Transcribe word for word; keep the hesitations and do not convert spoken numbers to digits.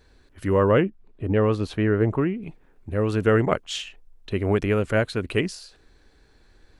If you are right, it narrows the sphere of inquiry, narrows it very much. Taken with the other facts of the case,